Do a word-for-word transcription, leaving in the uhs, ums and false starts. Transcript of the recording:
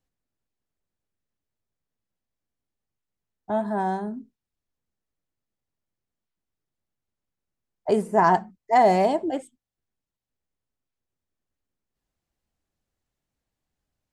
Aham. Exato. É, mas